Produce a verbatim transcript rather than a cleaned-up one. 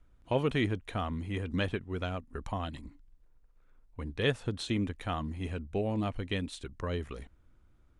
Poverty had come, he had met it without repining. When death had seemed to come, he had borne up against it bravely.